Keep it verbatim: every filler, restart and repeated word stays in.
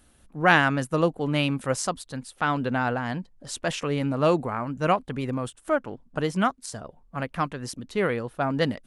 Ram is the local name for a substance found in our land, especially in the low ground, that ought to be the most fertile, but is not so, on account of this material found in it.